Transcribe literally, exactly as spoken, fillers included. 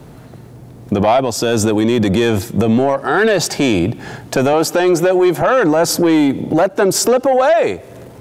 The Bible says that we need to give the more earnest heed to those things that we've heard, lest we let them slip away